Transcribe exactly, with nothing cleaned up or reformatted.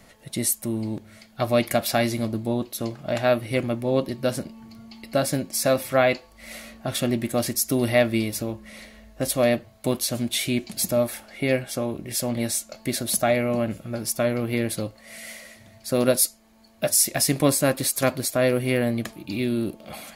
which is to avoid capsizing of the boat. So I have here my boat. It doesn't it doesn't self-right actually because it's too heavy, so that's why I put some cheap stuff here. So this only has a piece of styro and another styro here. So so that's that's as simple as that. Just strap the styro here and you you